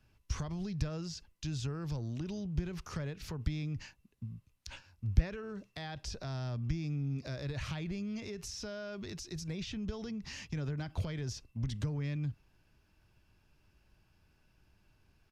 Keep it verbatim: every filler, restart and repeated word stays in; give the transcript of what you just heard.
probably does deserve a little bit of credit for being better at uh, being uh, at hiding its uh, its its nation building. You know, they're not quite as would go in.